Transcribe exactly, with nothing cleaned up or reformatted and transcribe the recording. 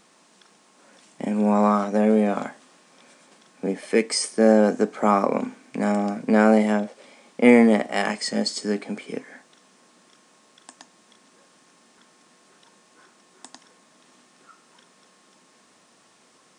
And voila, there we are. We fixed the, the problem. Now, now they have internet access to the computer.